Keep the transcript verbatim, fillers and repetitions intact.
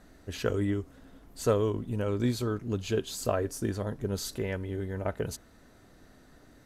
to show you. So, you know, these are legit sites. These aren't going to scam you. You're not going to